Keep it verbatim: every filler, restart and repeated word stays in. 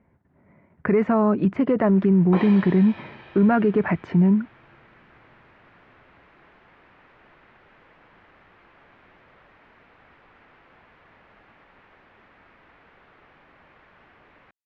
그래서 이 책에 담긴 모든 글은 음악에게 바치는